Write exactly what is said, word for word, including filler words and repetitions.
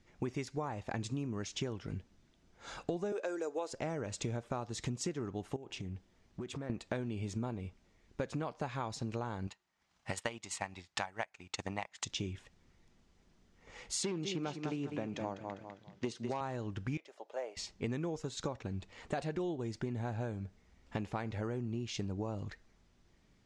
with his wife and numerous children. Although Ola was heiress to her father's considerable fortune, which meant only his money, but not the house and land, as they descended directly to the next chief. Soon she must leave Bentor, this wild, beautiful place in the north of Scotland that had always been her home, and find her own niche in the world.